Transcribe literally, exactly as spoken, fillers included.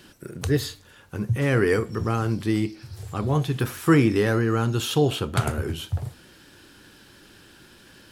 This, an area around the, I wanted to free the area around the saucer barrows.